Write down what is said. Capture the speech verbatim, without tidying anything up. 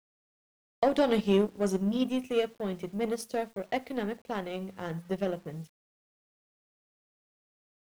O'Donoghue was immediately appointed Minister for Economic Planning and Development.